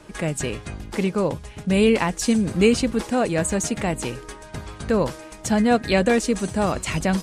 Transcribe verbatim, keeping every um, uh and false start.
까지, 그리고 매일 아침 네 시부터 여섯 시까지, 또 저녁 여덟 시부터 자정